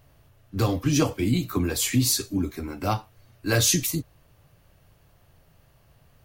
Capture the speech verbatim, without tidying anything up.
Dans plusieurs pays comme la Suisse ou le Canada, la substitution